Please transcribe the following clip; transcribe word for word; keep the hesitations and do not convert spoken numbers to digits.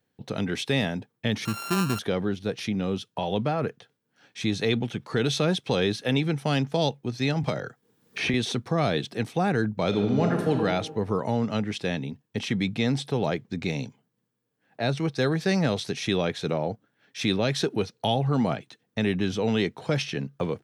to understand, and she soon discovers that she knows all about it. She is able to criticize plays and even find fault with the umpire. She is surprised and flattered by the wonderful grasp of her own understanding, and she begins to like the game. As with everything else that she likes at all, she likes it with all her might, and it is only a question of a